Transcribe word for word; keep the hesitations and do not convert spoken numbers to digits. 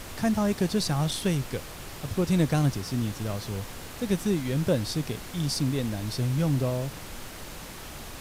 看到一个就想要睡一个。啊、不过听了刚刚的解释，你也知道说这个字原本是给异性恋男生用的哦。